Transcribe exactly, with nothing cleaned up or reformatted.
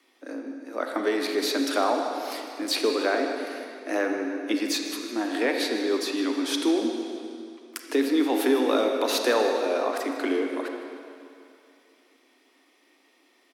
uh, heel erg aanwezig is, centraal in het schilderij. Um, je ziet volgens mij rechts in beeld zie je nog een stoel. Het heeft in ieder geval veel uh, pastelachtige uh, kleur.